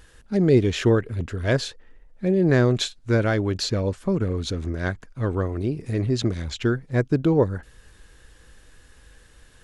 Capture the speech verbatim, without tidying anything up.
I made a short address and announced that I would sell photos of Mac Aroni and his master at the door.